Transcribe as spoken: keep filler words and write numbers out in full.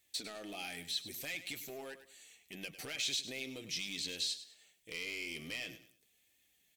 in our lives. We thank you for it in the precious name of Jesus. Amen.